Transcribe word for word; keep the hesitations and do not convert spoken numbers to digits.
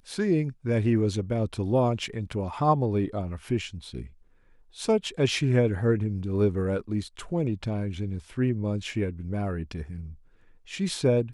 seeing that he was about to launch into a homily on efficiency, such as she had heard him deliver at least twenty times in the three months she had been married to him. She said,